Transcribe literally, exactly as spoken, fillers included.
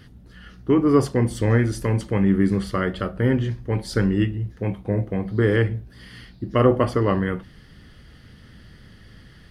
Todas as condições estão disponíveis no site atende ponto semig ponto com ponto br e para o parcelamento